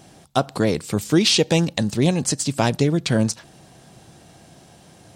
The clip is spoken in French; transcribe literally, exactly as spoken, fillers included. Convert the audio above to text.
Upgrade for free shipping and three sixty-five day returns.